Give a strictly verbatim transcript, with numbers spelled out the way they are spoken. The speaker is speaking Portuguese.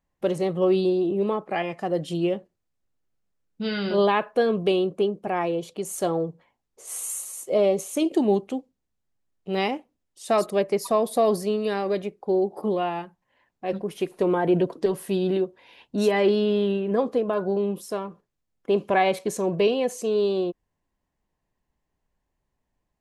Por exemplo, ir em uma praia a cada dia. Hum, Lá também tem praias que são s- é, sem tumulto, né? Só, tu vai ter só o solzinho, a água de coco lá, vai curtir com teu marido, com teu filho. E aí não tem bagunça. Tem praias que são bem assim,